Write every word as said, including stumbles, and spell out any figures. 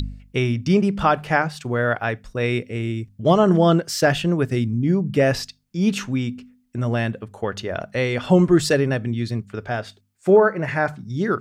a D and D podcast where I play a one-on-one session with a new guest each week in the land of Kortia, a homebrew setting I've been using for the past four and a half years.